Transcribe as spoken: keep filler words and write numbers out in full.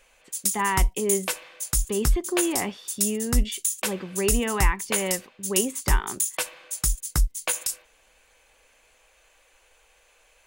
that is basically a huge, like, radioactive waste dump.